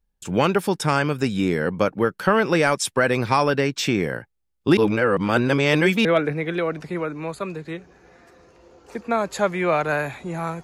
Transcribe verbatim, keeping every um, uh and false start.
wonderful time of the year, but we're currently out spreading holiday cheer. मौसम देखिए कितना अच्छा व्यू आ रहा है यहाँ